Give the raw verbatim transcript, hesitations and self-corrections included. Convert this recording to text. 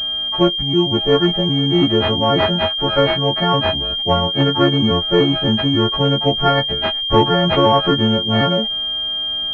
Equip you with everything you need as a licensed professional counselor while integrating your faith into your clinical practice. Programs are offered in Atlanta,